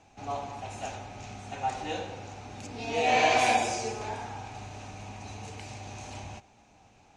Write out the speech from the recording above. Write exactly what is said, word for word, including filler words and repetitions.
Not accept. Am I clear? Yes.